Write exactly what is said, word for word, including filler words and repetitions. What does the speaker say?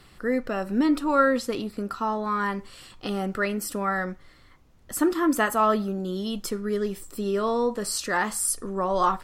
group of mentors that you can call on and brainstorm. Sometimes that's all you need to really feel the stress roll off